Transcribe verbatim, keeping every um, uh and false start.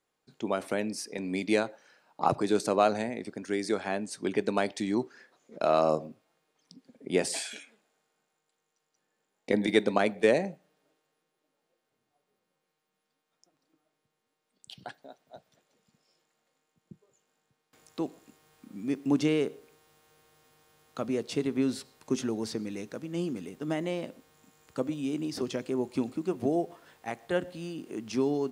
to my friends in media. आपके जो सवाल हैं, if you can raise your hands, we'll get the mic to you. Uh, yes. Can we get the mic there? तो मुझे कभी अच्छे reviews कुछ लोगों से मिले, कभी नहीं मिले, तो मैंने कभी ये नहीं सोचा कि वो क्यों, क्योंकि वो एक्टर की जो